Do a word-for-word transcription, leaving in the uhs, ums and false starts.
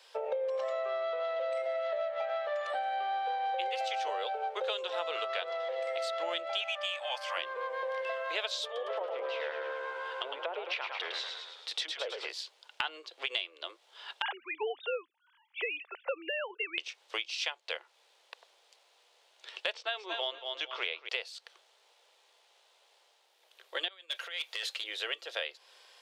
In this tutorial, we're going to have a look at exploring D V D authoring. We have a small project here, and we've added chapters to two places and renamed them, and we've also changed the thumbnail image for each chapter. Let's now move on to Create Disk. We're now in the Create Disk user interface.